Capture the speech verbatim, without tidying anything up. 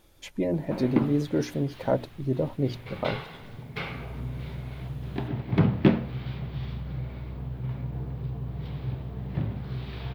Zum Abspielen hätte die Lesegeschwindigkeit jedoch nicht gereicht.